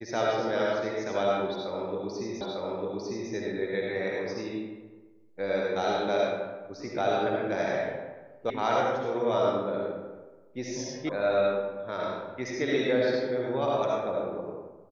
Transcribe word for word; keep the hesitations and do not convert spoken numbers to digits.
हिसाब से मैं आपसे एक सवाल पूछता हूँ जो उसी जो उसी से रिलेटेड है, उसी काल का उसी कालखंड का है। तो भारत छोड़ो आंदोलन किस हाँ किसके लीडरशिप में हुआ और कब हुआ?